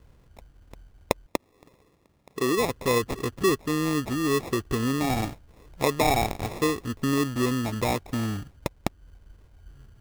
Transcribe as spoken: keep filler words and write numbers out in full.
Ewura Kurt Otuosun G S A panyin a ọba afe mpini ebien na daako